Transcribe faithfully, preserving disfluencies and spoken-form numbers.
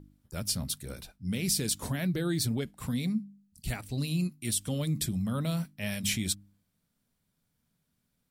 That sounds good. May says cranberries and whipped cream. Kathleen is going to Myrna, and she is